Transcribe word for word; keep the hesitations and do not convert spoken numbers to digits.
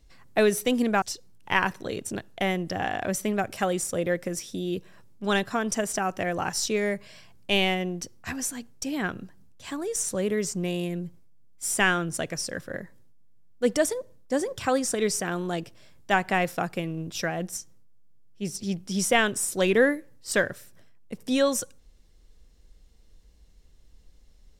I was thinking about athletes, and, and uh, I was thinking about Kelly Slater because he won a contest out there last year, and I was like, damn, Kelly Slater's name sounds like a surfer. Like, doesn't doesn't Kelly Slater sound like that guy fucking shreds? He's he he sounds Slater surf. It feels